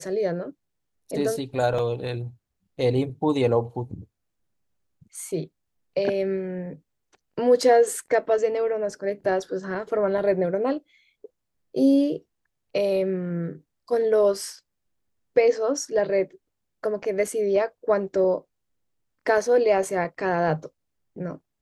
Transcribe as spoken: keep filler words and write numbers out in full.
salida, ¿no? Sí, Entonces, sí, claro, el, el input y el output. sí. em, Muchas capas de neuronas conectadas, pues, ajá, forman la red neuronal. Y em, con los pesos, la red como que decidía cuánto caso le hace a cada dato, ¿no?